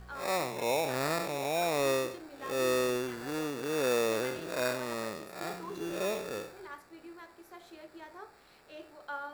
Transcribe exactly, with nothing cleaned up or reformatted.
last video में आपके साथ शेयर किया था, एक